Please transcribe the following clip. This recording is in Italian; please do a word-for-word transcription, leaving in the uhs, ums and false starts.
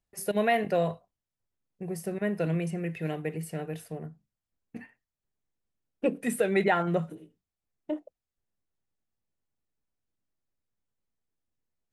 questo momento, in questo momento non mi sembri più una bellissima persona. Ti sto invidiando.